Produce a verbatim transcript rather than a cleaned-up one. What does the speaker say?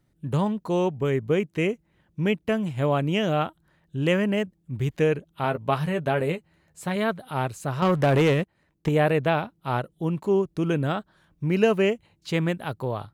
ᱰᱷᱚᱝ ᱠᱚ ᱵᱟᱹᱭ ᱵᱟᱹᱭᱛᱮ ᱢᱤᱫᱴᱟᱝ ᱦᱮᱣᱟᱱᱤᱭᱟᱹ ᱟᱜ ᱞᱮᱣᱮᱱᱮᱫ ᱵᱷᱤᱛᱟᱹᱨ ᱟᱨ ᱵᱟᱦᱨᱮ ᱫᱟᱲᱮ, ᱥᱟᱭᱟᱫ ᱟᱨ ᱥᱟᱦᱟᱣ ᱫᱟᱲᱮᱭ ᱛᱮᱭᱟᱨ ᱮᱫᱟ ᱟᱨ ᱩᱱᱠᱩ ᱛᱩᱞᱚᱱᱟ ᱢᱤᱞᱟᱹᱣ ᱮ ᱪᱮᱢᱮᱫ ᱟᱠᱚᱣᱟ ᱾